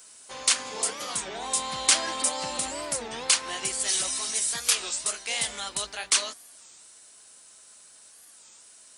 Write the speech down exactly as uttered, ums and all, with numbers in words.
Me dicen loco mis amigos porque no hago otra cosa.